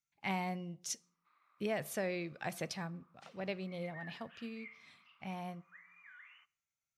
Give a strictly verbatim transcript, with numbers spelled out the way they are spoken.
And, yeah, so I said to him, whatever you need, I want to help you. And